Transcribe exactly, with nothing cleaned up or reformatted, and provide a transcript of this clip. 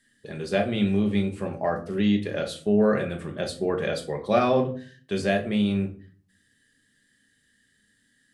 And does that mean moving from R three to S four and then from S four to S four Cloud? Does that mean